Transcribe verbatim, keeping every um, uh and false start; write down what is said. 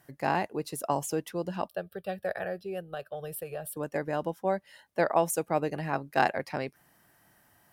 gut, which is also a tool to help them protect their energy and like only say yes to what they're available for, they're also probably going to have gut or tummy